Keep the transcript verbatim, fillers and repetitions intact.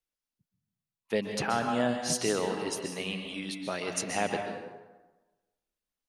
Ventania still is the name used by its inhabitants.